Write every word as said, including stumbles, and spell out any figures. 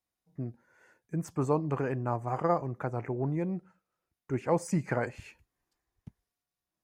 insbesondere in Navarra und Katalonien, durchaus siegreich.